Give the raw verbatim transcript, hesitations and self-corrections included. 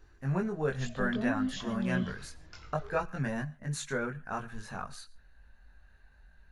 And when the wood had burned down to glowing embers, up got the man and strode out of his house.